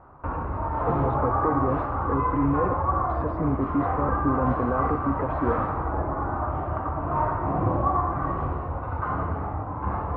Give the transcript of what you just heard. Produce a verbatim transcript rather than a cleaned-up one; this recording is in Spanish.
En las bacterias, el primer se sintetiza durante la replicación.